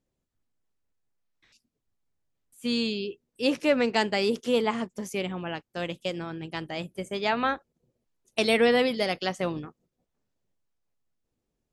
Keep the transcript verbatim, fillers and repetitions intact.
Sí, y es que me encanta, y es que las actuaciones como el actor, es que no, me encanta. Este se llama El héroe débil de la clase uno.